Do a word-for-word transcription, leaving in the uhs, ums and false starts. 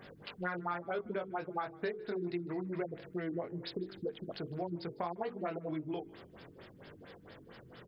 And I opened up Isaiah six and we reread through six, chapters one to five, and I know we've looked